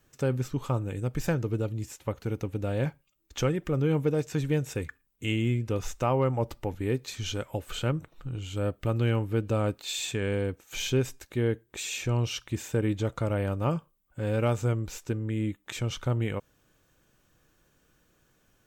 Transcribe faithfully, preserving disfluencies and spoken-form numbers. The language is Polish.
zostały wysłuchane i napisałem do wydawnictwa, które to wydaje, czy oni planują wydać coś więcej. I dostałem odpowiedź, że owszem, że planują wydać wszystkie książki z serii Jacka Ryana razem z tymi książkami o